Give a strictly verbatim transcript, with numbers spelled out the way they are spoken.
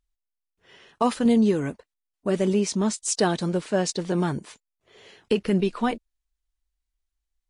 Often in Europe, where the lease must start on the first of the month, it can be quite